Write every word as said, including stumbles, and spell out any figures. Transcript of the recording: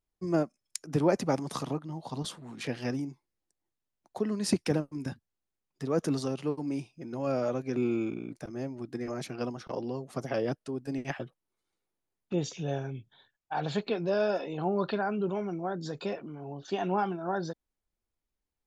ما دلوقتي بعد ما اتخرّجنا أهو خلاص وشغّالين، كُلّه نسي الكلام ده، دلوقتي اللي ظاهر لهم إيه، إن هو راجل تمام والدنيا معاه شغّالة ما شاء الله وفاتح عيادته والدنيا حلوة. تسلم. على فكرة ده هو كده عنده نوع من أنواع الذكاء، ما هو في أنواع من أنواع الذكاء